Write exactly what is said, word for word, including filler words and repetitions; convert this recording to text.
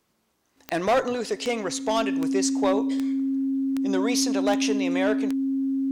And Martin Luther King responded with this quote: "In the recent election, the American